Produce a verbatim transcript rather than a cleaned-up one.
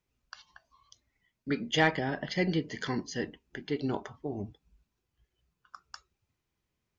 Mick Jagger attended the concert but did not perform.